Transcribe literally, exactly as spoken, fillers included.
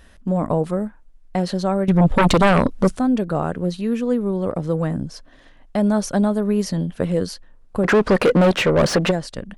Moreover, as has already been pointed out, the thunder god was usually ruler of the winds, and thus another reason for his quadruplicate nature was suggested.